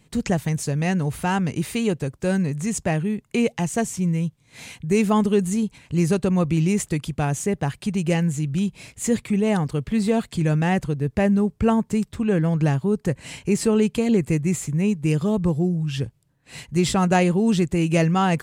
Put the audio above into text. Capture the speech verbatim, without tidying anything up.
toute la fin de semaine aux femmes et filles autochtones disparues et assassinées. Dès vendredi, les automobilistes qui passaient par Kitigan-Zibi circulaient entre plusieurs kilomètres de panneaux plantés tout le long de la route et sur lesquels étaient dessinées des robes rouges. Des chandails rouges étaient également